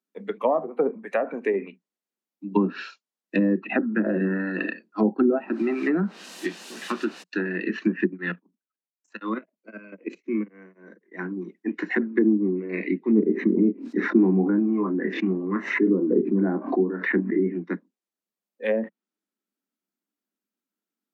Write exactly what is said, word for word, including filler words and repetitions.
بالقواعد بتاعتها بتاعتها تاني. بص أه تحب أه هو كل واحد مننا بيكون حاطط أه اسم في دماغه، سواء أه اسم أه يعني انت تحب ان يكون الاسم ايه، اسم مغني ولا اسم ممثل ولا اسم لاعب كورة، تحب ايه انت؟ آه